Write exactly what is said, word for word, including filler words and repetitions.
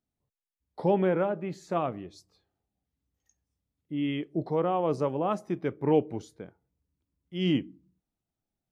kome radi savjest i ukorava za vlastite propuste i